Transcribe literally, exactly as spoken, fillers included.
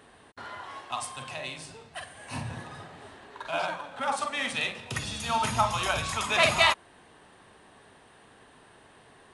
That's the case. uh, can we have some music? This is Naomi Campbell. You ready? She does this.